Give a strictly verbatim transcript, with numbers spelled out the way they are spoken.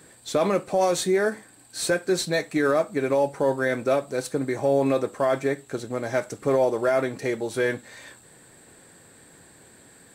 So I'm going to pause here, set this neck gear up, get it all programmed up. That's going to be a whole another project because I'm going to have to put all the routing tables in.